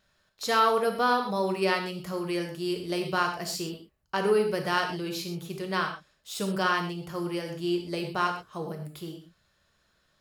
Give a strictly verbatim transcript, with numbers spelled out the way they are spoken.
ꯆꯥꯎꯔꯕ ꯃꯧꯔꯌ ꯅꯤꯡꯊꯧꯔꯦꯜꯒꯤ ꯂꯩꯕꯥꯛ ꯑꯁꯤ ꯑꯔꯣꯏꯕꯗ ꯂꯣꯏꯁꯤꯟꯈꯤꯗꯨꯅ ꯁꯨꯡꯒꯥ ꯅꯤꯡꯊꯧꯔꯦꯜꯒꯤ ꯂꯩꯕꯥꯛ ꯍꯧꯍꯟꯈꯤ꯫